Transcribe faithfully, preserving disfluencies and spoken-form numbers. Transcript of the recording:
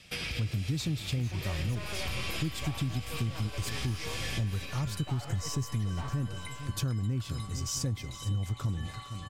When conditions change without notice, quick strategic thinking is crucial, and with obstacles consistently attended, determination is essential in overcoming them.